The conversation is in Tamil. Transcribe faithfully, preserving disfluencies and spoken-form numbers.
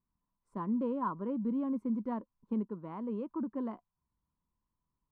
சண்டே அவரே பிரியாணி செஞ்சிட்டார். எனக்கு வேலையே கொடுக்கல.